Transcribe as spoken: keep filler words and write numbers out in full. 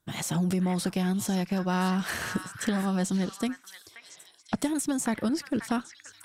altså hun vil mig også gerne, så jeg kan jo bare tillade mig hvad som helst, ikke? Og det har han simpelthen sagt undskyld for.